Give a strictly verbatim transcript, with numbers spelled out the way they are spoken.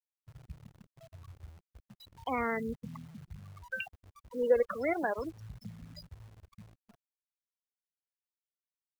And you go to career mode.